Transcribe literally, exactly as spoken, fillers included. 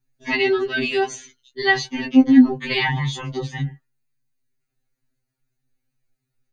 Haren ondorioz, lasterketa nuklearra sortu zen.